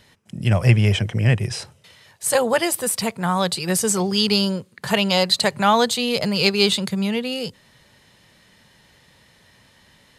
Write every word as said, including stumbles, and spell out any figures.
you know, aviation communities. So what is this technology? This is a leading cutting edge technology in the aviation community?